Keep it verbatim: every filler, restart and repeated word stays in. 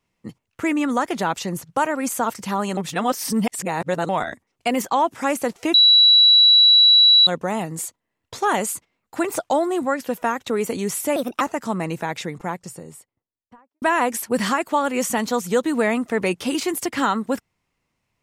premium luggage options, buttery soft Italian more, and is all priced at fifty dollars brands. Plus, Quince only works with factories that use safe and ethical manufacturing practices. Bags with high-quality essentials you'll be wearing for vacations to come with